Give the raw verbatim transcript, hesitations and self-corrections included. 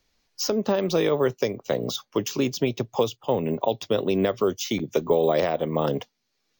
Sometimes I overthink things, which leads me to postpone and ultimately never achieve the goal I had in mind.